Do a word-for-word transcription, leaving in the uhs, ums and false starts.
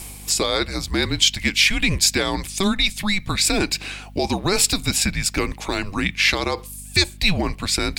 side has managed to get shootings down thirty-three percent, while the rest of the city's gun crime rate shot up fifty-one percent